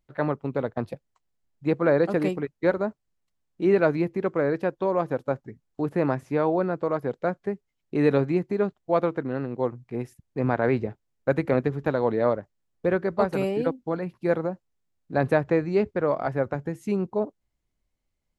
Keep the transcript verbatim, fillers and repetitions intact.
marcamos el punto de la cancha. diez por la derecha, diez Ok. por la izquierda. Y de los diez tiros por la derecha, todos los acertaste. Fuiste demasiado buena, todos los acertaste. Y de los diez tiros, cuatro terminaron en gol, que es de maravilla. Prácticamente fuiste la goleadora. Pero ¿qué Ok. pasa? Los tiros por la izquierda, lanzaste diez pero acertaste cinco